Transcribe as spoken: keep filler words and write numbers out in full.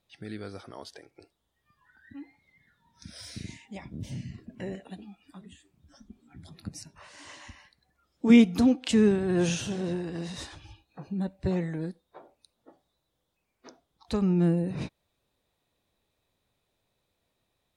Ich mir lieber Sachen ausdenken. Hm? Ja. Euh, comme ça. Oui, donc euh, je m'appelle Tom... Euh,